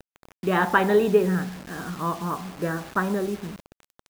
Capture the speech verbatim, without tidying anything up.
they are finally dead ha uh, or or they are finally